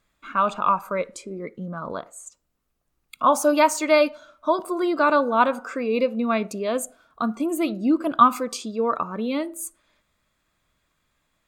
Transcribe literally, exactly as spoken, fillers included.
how to offer it to your email list. Also yesterday, hopefully you got a lot of creative new ideas on things that you can offer to your audience